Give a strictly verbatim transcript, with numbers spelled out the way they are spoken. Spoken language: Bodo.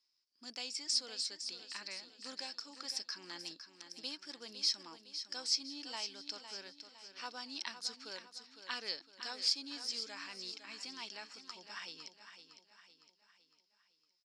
मोदाइजो सरस्वती आरो दुर्गाखौ गोसोखांनानै बे फोरबोनि समाव गावसिनि लाइ लथरफोर, हाबानि आगजुफोर आरो गावसिनि जिउ राहानि आइजें आइलाफोरखौ बाहायो।